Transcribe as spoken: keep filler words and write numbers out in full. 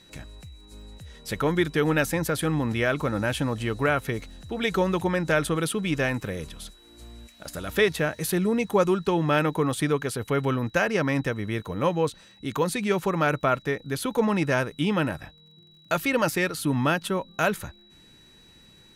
Se convirtió en una sensación mundial cuando National Geographic publicó un documental sobre su vida entre ellos. Hasta la fecha, es el único adulto humano conocido que se fue voluntariamente a vivir con lobos y consiguió formar parte de su comunidad y manada. Afirma ser su macho alfa.